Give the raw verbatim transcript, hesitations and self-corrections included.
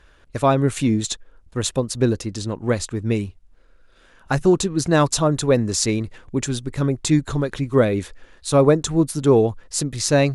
If I am refused, the responsibility does not rest with me. I thought it was now time to end the scene, which was becoming too comically grave, so I went towards the door, simply saying,